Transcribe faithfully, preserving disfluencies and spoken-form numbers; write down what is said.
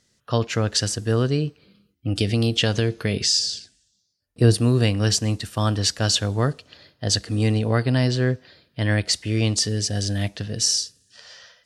cultural accessibility, and giving each other grace. It was moving listening to Fawn discuss her work as a community organizer and her experiences as an activist.